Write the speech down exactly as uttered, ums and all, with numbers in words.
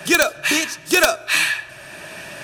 Get up, bitch, get up.